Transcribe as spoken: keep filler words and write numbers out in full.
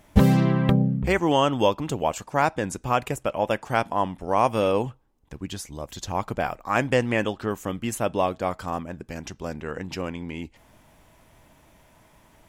Hey everyone, welcome to Watch What Crappens, a podcast about all that crap on Bravo that we just love to talk about. I'm Ben Mandelker from B side blog dot com and The Banter Blender, and joining me